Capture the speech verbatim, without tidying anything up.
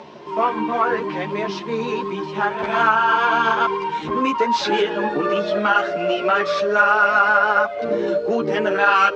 Vom Wolkenmeer schweb ich herab, mit dem Schirm und ich mach niemals schlapp. Guten Rat